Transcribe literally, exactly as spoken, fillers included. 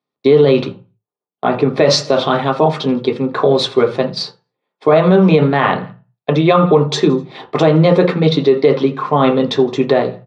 Dear lady, I confess that I have often given cause for offence, for I am only a man, and a young one too, but I never committed a deadly crime until today.